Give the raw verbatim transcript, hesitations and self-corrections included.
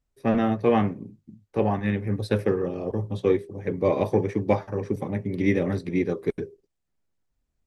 فأنا طبعا طبعا يعني بحب أسافر، أروح مصايف، وبحب أخرج أشوف بحر وأشوف أماكن جديدة وناس جديدة وكده.